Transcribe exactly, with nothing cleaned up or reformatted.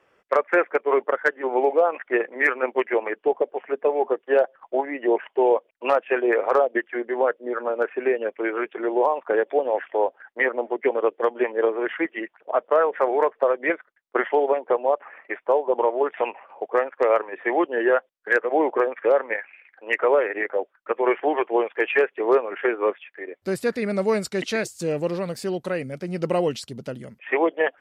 процесс, который проходил в Луганске мирным путем. И только после того, как я увидел, что начали грабить и убивать мирное население, то есть жители Луганска, я понял, что мирным путем этот проблем не разрешить. И отправился в город Старобельск, пришел в военкомат и стал добровольцем украинской армии. Сегодня я рядовой украинской армии Николай Греков, который служит в воинской части вэ ноль шесть двадцать четыре. То есть это именно воинская часть вооруженных сил Украины, это не добровольческий батальон? Сегодня